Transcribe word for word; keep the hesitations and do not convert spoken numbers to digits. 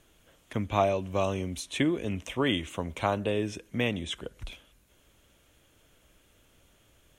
Compiled volumes two and three from Conde's manuscript.